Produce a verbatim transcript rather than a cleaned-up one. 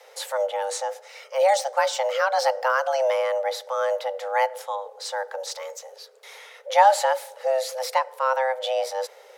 From Joseph. And here's the question: how does a godly man respond to dreadful circumstances? Joseph, who's the stepfather of Jesus,